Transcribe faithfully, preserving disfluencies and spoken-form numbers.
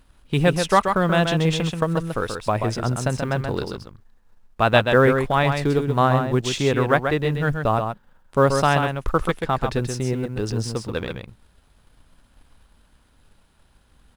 He had struck her imagination from the first by his unsentimentalism, by that very quietude of mind which she had erected in her thought for a sign of perfect competency in the business of living.